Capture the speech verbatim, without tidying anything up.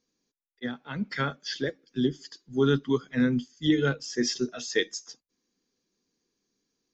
Der Anker-Schlepplift wurde durch einen Vierersessel ersetzt.